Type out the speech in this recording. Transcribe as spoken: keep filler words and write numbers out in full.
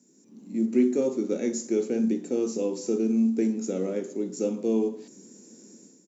you break off with your ex-girlfriend because of certain things, alright? For example,